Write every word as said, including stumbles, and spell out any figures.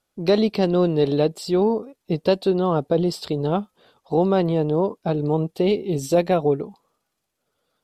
Gallicano nel Lazio est attenant à Palestrina, Romagnano al Monte et Zagarolo.